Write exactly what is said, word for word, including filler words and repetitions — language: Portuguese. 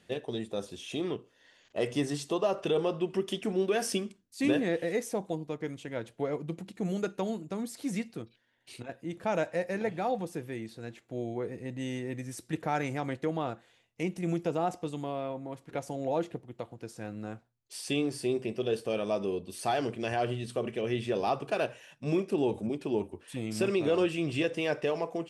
né, quando a gente tá assistindo, é que existe toda a trama do porquê que o mundo é assim, Sim, né? é, é- esse é o ponto que eu tô querendo chegar. Tipo, é do porquê que o mundo é tão, tão esquisito, né? E, cara, é, é legal você ver isso, né? Tipo, ele, eles explicarem realmente, ter uma, entre muitas aspas, uma, uma explicação lógica pro que tá acontecendo, né? Sim, sim, tem toda a história lá do, do Simon, que na real a gente descobre que é o Rei Gelado. Cara, muito louco, muito louco. Sim, Se eu não muito me engano, legal. hoje em dia tem até uma